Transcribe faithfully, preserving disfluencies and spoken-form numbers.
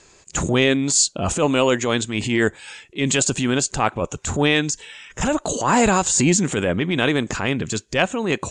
Twins. Uh, Phil Miller joins me here in just a few minutes to talk about the Twins. Kind of a quiet off season for them. Maybe not even kind of, just definitely a